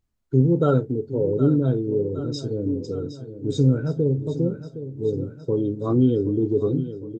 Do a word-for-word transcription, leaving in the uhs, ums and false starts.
그보다 뭐 더 어린 나이에 사실은 이제 우승을 하고 하고 뭐 거의 왕위에 올리게 된